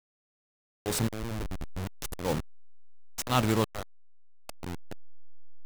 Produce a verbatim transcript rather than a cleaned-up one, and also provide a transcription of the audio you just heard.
Och som sen hade vi då